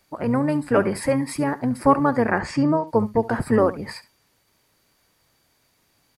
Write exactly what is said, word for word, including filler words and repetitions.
en una inflorescencia en forma de racimo con pocas flores.